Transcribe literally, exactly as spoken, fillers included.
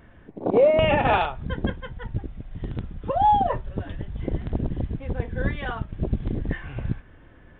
Yeah! He's like, hurry up.